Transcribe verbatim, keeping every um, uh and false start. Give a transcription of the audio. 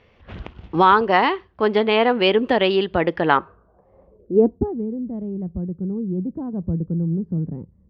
வாங்க கொஞ்ச நேரம் வெறும் தரையில் படுக்கலாம். எப்போ வெறும் தரையில் படுக்கணும், எதுக்காக படுக்கணும்னு சொல்கிறேன்.